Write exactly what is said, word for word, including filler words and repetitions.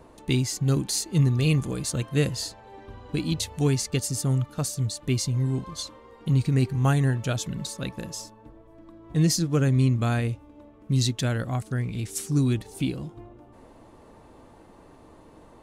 bass notes in the main voice like this, but each voice gets its own custom spacing rules, and you can make minor adjustments like this. And this is what I mean by MusicJotter offering a fluid feel.